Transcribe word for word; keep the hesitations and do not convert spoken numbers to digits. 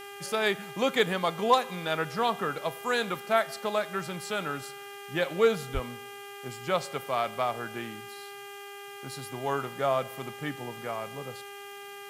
say, look at him, a glutton and a drunkard, a friend of tax collectors and sinners, yet wisdom is justified by her deeds. This is the word of God for the people of God. Let us